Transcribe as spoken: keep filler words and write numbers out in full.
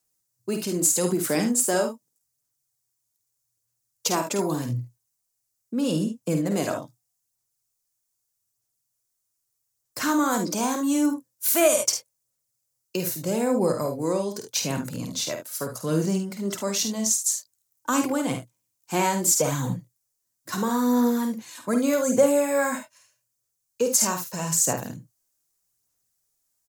We can still be friends, though. Chapter one. Me in the middle. Come on, damn you! Fit! If there were a world championship for clothing contortionists, I'd win it, hands down. Come on, we're nearly there. It's half past seven.